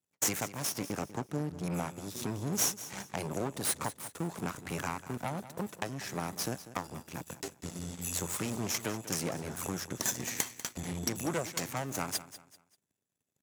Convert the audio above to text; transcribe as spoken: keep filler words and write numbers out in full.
Sie verpasste ihrer Puppe, die Mariechen hieß, ein rotes Kopftuch nach Piratenart und eine schwarze Augenklappe. Zufrieden stürmte sie an den Frühstückstisch. Ihr Bruder Stefan saß